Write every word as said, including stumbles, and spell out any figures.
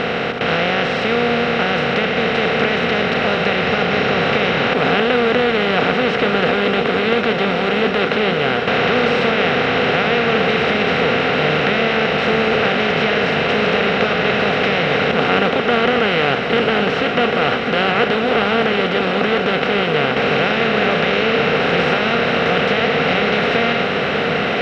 I assume as Deputy President of the Republic of Kenya. وهلا وراني حفيز كمدحوينة كحيانك جمهورية كينيا. Do swear that I will be faithful and bear true allegiance to the Republic of Kenya. وحانا كدارنايا إن أن سدبا دا عدو أهانا يا جمهورية كينيا.